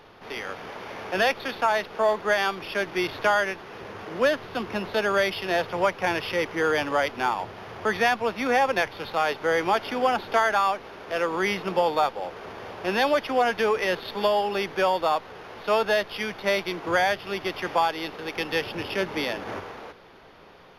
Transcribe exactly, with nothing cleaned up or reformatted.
here. An exercise program should be started with some consideration as to what kind of shape you're in right now. For example, if you haven't exercised very much, you want to start out at a reasonable level. And then what you want to do is slowly build up so that you take and gradually get your body into the condition it should be in.